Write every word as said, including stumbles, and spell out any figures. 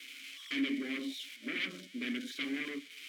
and it was worth than its hour